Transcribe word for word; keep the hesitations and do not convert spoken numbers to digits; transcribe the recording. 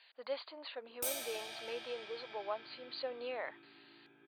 The distance from human beings made the invisible one seem so near.